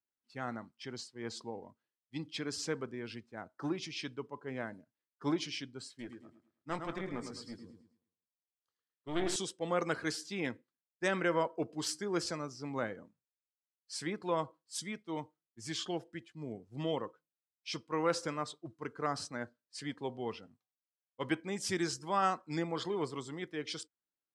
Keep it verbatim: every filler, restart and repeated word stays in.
нам через своє слово. Він через себе дає життя, кличучи до покаяння, кличучи до світла. Нам потрібно це світло. Коли Ісус помер на хресті, темрява опустилася над землею. Світло світу зійшло в пітьму, в морок, щоб привести нас у прекрасне світло Боже. Обітниці Різдва неможливо зрозуміти, якщо